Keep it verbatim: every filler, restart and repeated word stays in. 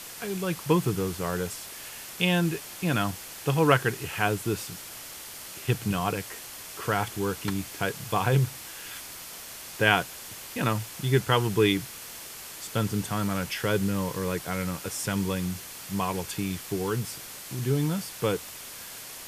I like both of those artists. And, you know, the whole record it has this hypnotic, Kraftwerk-y type vibe that, you know, you could probably spend some time on a treadmill or, like, I don't know, assembling Model T Fords doing this. But